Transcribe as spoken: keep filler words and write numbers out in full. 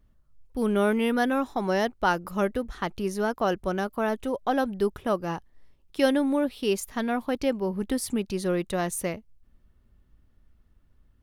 পুনৰ্নিৰ্মাণৰ সময়ত পাকঘৰটো ফাটি যোৱা কল্পনা কৰাটো অলপ দুখলগা কিয়নো মোৰ সেই স্থানৰ সৈতে বহুতো স্মৃতি জড়িত আছে।